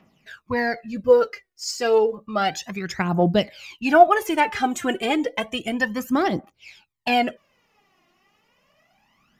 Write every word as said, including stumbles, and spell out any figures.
where you book so much of your travel, but you don't want to see that come to an end at the end of this month. And